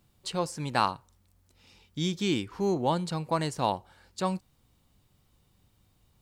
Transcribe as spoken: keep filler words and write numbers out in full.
채웠습니다. 이 기 후 원 정권에서 정